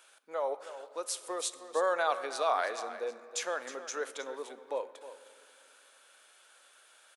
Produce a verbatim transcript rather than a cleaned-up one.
No, let's first burn out his eyes and then turn him adrift in a little boat.